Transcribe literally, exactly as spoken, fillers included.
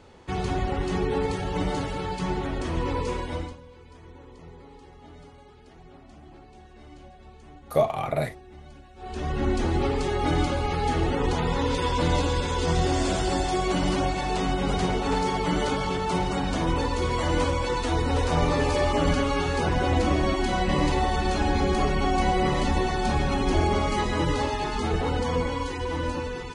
Correcto.